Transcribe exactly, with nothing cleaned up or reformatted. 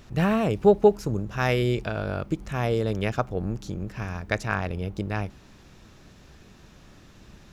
ได้พวกพวกสมุนไพรเอ่อพริกไทยอะไรอย่างเงี้ยครับผมขิงข่ากระชายอะไรเงี้ยกินได้